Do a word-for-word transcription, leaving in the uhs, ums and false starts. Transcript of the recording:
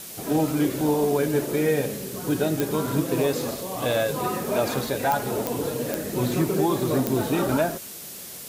Público, o M P, cuidando de todos os interesses é, da sociedade, os difusos, inclusive, né?